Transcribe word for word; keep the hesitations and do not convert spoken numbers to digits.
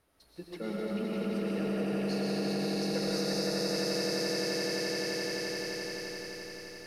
Determined.